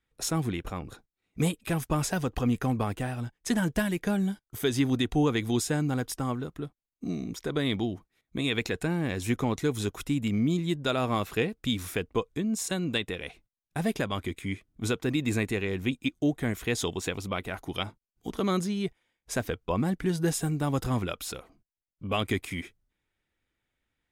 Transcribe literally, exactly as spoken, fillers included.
sans vous les prendre. Mais quand vous pensez à votre premier compte bancaire, tu sais, dans le temps à l'école, là, vous faisiez vos dépôts avec vos scènes dans la petite enveloppe. Là. Hum, c'était bien beau. Mais avec le temps, ce vieux compte-là vous a coûté des milliers de dollars en frais, puis vous ne faites pas une scène d'intérêt. Avec la Banque Q, vous obtenez des intérêts élevés et aucun frais sur vos services bancaires courants. Autrement dit, ça fait pas mal plus de scènes dans votre enveloppe, ça. Banque Q.